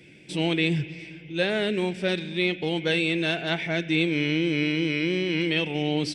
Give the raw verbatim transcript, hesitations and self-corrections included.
رسله لا نفرق بين أحد من رسله